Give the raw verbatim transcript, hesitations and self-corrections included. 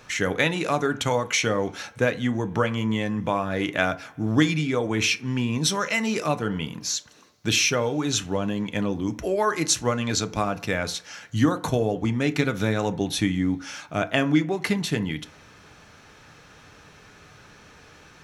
show, any other talk show that you were bringing in by uh, radio-ish means or any other means. The show is running in a loop or it's running as a podcast. Your call, we make it available to you, uh, and we will continue to